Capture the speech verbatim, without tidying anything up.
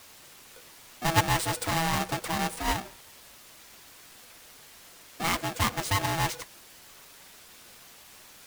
In the verses twenty-eight and twenty-three. Matthew chapter seven verse